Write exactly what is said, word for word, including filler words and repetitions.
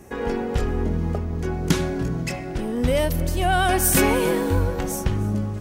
Lift your sails.